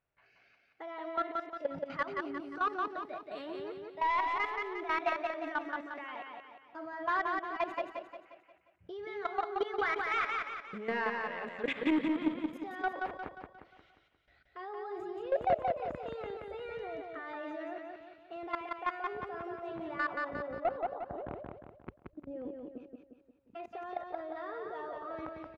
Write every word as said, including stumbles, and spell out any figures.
But I want to tell you something that is on my side. Of a lot of places, even on the U S A. Yeah, that's right. So, I was using this hand sanitizer, and I found something that was wrong. I saw a logo on